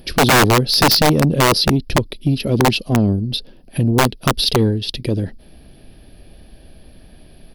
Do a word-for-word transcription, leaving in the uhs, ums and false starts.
'Twas over. Sissy and Elsie took each other's arms and went upstairs together.